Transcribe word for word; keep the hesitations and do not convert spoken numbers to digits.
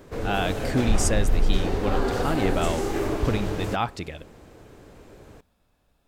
uh, Cooney says that he went up to Kanye about putting the doc together.